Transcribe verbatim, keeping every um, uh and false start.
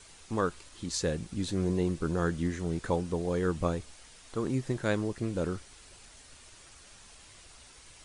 "Mark," he said, using the name Bernard usually called the lawyer by, "don't you think I am looking better?"